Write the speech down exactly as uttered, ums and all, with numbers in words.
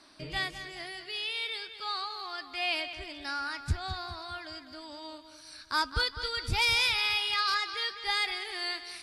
तस्वीर को देखना छोड़ दूं, अब तुझे याद कर